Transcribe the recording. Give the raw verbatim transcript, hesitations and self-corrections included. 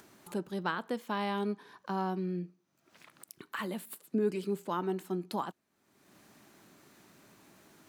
Für private Feiern ähm, alle möglichen Formen von Torten.